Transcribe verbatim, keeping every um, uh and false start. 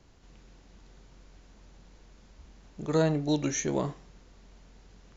грань будущего